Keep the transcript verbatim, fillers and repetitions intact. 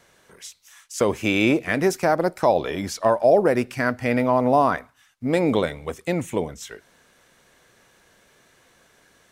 So he and his cabinet colleagues are already campaigning online, mingling with influencers.